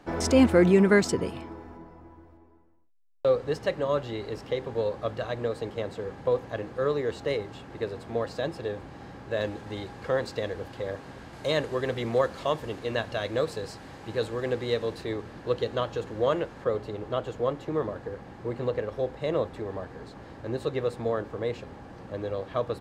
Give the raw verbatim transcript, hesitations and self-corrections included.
Stanford University. So this technology is capable of diagnosing cancer both at an earlier stage, because it's more sensitive than the current standard of care, and we're going to be more confident in that diagnosis because we're going to be able to look at not just one protein, not just one tumor marker, but we can look at a whole panel of tumor markers, and this will give us more information, and it'll help us